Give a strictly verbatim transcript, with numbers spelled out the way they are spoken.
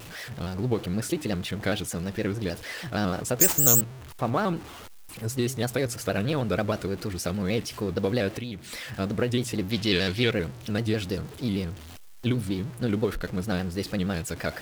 э, глубоким мыслителем, чем кажется на первый взгляд. Э, соответственно, Фома здесь не остается в стороне, он дорабатывает ту же самую этику, добавляет три э, добродетели в виде веры, надежды или любви. Ну, любовь, как мы знаем, здесь понимается как